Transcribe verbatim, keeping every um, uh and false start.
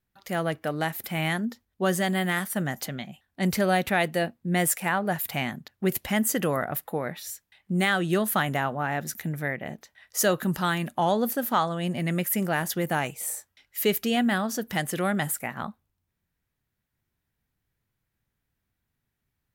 cocktail like the left hand was an anathema to me until I tried the mezcal left hand, with Pensador, of course. Now you'll find out why I was converted. So combine all of the following in a mixing glass with ice. fifty milliliters of Pensador mezcal,